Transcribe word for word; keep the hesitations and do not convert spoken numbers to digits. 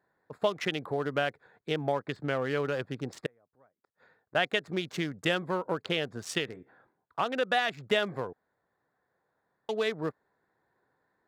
a functioning quarterback in Marcus Mariota if he can stay upright. That gets me to Denver or Kansas City. I'm going to bash Denver. Way